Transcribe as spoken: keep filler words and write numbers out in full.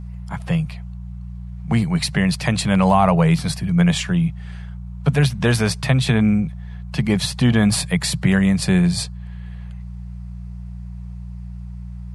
I think. We, we experience tension in a lot of ways in student ministry, but there's there's this tension to give students experiences